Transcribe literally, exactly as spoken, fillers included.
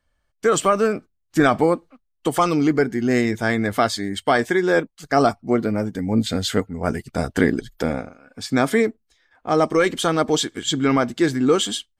Τέλος πάντων, τι να πω, το Phantom Liberty λέει θα είναι φάση spy thriller. Καλά, μπορείτε να δείτε μόνοι σας, έχουμε βάλει και τα trailers και τα συναφή. Αλλά προέκυψαν από συμπληρωματικές δηλώσεις